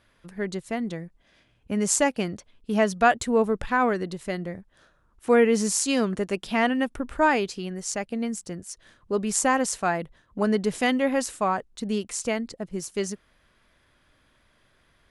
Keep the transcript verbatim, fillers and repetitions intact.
her defender. In the second, he has but to overpower the defender, for it is assumed that the canon of propriety in the second instance will be satisfied when the defender has fought to the extent of his physical